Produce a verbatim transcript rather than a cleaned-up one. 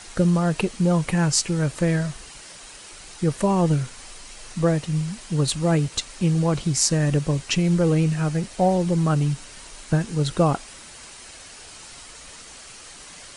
The Market Milcaster Affair. Your father, Breton, was right in what he said about Chamberlain having all the money that was got.